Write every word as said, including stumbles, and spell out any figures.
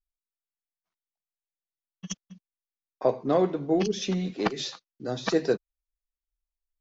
As no de boer siik is, dan sit er neat.